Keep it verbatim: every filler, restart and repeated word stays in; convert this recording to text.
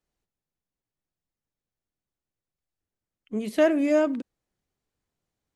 जी sir, ये अब